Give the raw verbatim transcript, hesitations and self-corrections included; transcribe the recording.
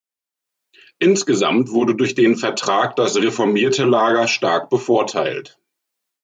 Insgesamt wurde durch den Vertrag das reformierte Lager stark bevorteilt.